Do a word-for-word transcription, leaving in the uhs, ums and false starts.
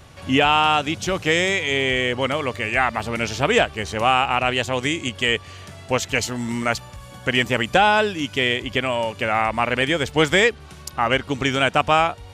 y ha dicho que, eh, bueno, lo que ya más o menos se sabía, que se va a Arabia Saudí y que, pues, que es una experiencia vital y que, y que no queda más remedio después de haber cumplido una etapa